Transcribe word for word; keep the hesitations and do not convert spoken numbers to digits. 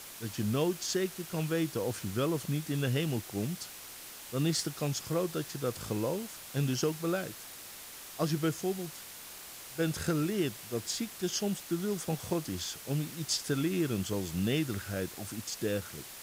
dat je nooit zeker kan weten of je wel of niet in de hemel komt, dan is de kans groot dat je dat gelooft en dus ook belijdt. Als je bijvoorbeeld bent geleerd dat ziekte soms de wil van God is om je iets te leren, zoals nederigheid of iets dergelijks,